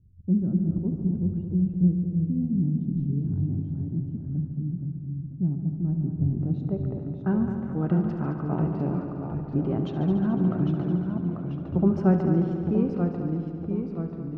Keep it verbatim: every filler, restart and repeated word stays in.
Wenn wir unter großem Druck stehen, fällt es vielen Menschen schwer, eine Entscheidung zu treffen. Ja, was meistens dahinter steckt, Angst vor der Tragweite, die die Entscheidung haben könnte. Worum es heute nicht geht, heute nicht geht, heute nicht